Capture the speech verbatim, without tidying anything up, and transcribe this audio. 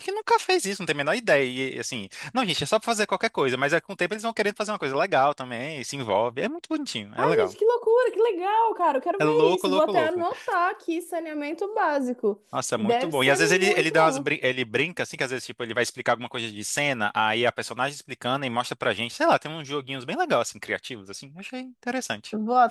que nunca fez isso, não tem a menor ideia. E assim, não, gente, é só pra fazer qualquer coisa, mas é, com o tempo eles vão querendo fazer uma coisa legal também, e se envolve. É muito bonitinho, é Ai, gente, legal. que loucura, que legal, cara. Eu quero É ver louco, isso. Vou louco, até louco. anotar aqui saneamento básico. Nossa, é muito Deve bom. E ser às vezes ele, ele muito dá umas, bom. brin- ele brinca, assim, que às vezes, tipo, ele vai explicar alguma coisa de cena, aí a personagem explicando e mostra pra gente, sei lá, tem uns joguinhos bem legais, assim, criativos, assim, eu achei interessante. Vou